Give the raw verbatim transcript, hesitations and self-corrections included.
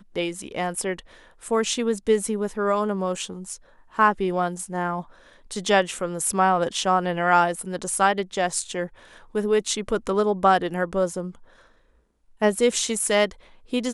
Daisy answered, for she was busy with her own emotions, happy ones now, to judge from the smile that shone in her eyes and the decided gesture with which she put the little bud in her bosom, as if she said, "He